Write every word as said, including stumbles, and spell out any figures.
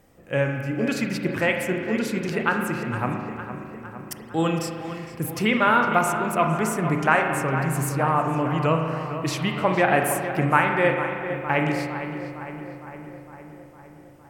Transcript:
ähm, die unterschiedlich geprägt sind, unterschiedliche Ansichten haben. Und das Thema, was uns auch ein bisschen begleiten soll dieses Jahr immer wieder, ist, wie kommen wir als Gemeinde eigentlich